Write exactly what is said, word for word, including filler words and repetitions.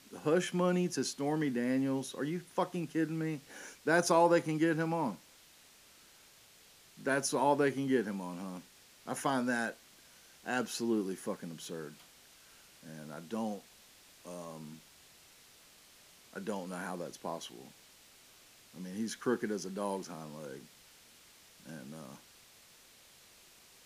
hush money to Stormy Daniels. Are you fucking kidding me? That's all they can get him on. That's all they can get him on, huh? I find that absolutely fucking absurd. And I don't, um, I don't know how that's possible. I mean, he's crooked as a dog's hind leg. And, uh,